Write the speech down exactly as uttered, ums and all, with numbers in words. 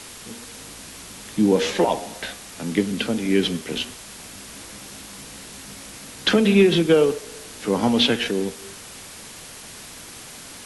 You were flogged and given twenty years in prison. twenty years ago, if you were homosexual,